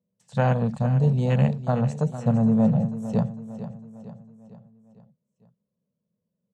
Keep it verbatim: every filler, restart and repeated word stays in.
Trarre il candeliere alla stazione di Venezia.